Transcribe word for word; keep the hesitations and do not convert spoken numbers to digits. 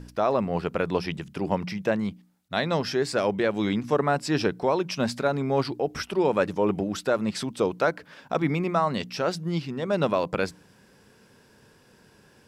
stále môže predložiť v druhom čítaní. Najnovšie sa objavujú informácie, že koaličné strany môžu obštruovať voľbu ústavných sudcov tak, aby minimálne časť z nich nemenoval prezident.